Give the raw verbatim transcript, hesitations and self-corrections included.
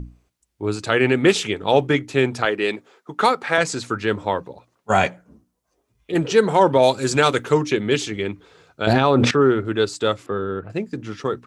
was a tight end at Michigan, all Big Ten tight end, who caught passes for Jim Harbaugh. Right. And Jim Harbaugh is now the coach at Michigan. Uh, Alan True, who does stuff for, I think, the Detroit